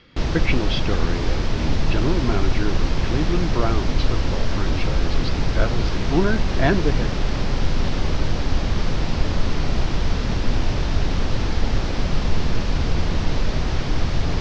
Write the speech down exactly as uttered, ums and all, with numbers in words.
fictional story of the general manager of the Cleveland Browns football franchise as he battles the owner and the head coach.